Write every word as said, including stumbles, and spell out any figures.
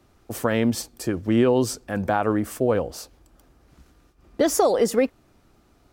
frames to wheels and battery foils. Bissell is re-